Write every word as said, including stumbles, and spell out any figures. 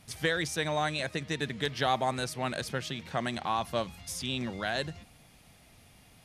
It's very sing-along-y. I think they did a good job on this one, especially coming off of Seeing Red.